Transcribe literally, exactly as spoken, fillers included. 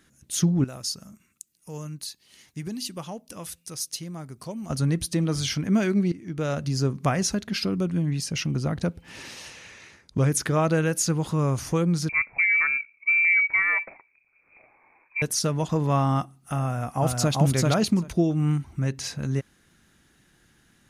zulasse. Und wie bin ich überhaupt auf das Thema gekommen? Also nebst dem, dass ich schon immer irgendwie über diese Weisheit gestolpert bin, wie ich es ja schon gesagt habe, war jetzt gerade letzte Woche folgende Situation. Letzte Woche war äh, Aufzeichnung, Aufzeichnung der Gleichmutproben mit Le-